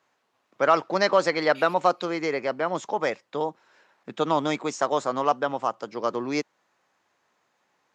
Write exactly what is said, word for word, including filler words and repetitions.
Però alcune cose che gli abbiamo fatto vedere, che abbiamo scoperto, ho detto no, noi questa cosa non l'abbiamo fatta, ha giocato lui.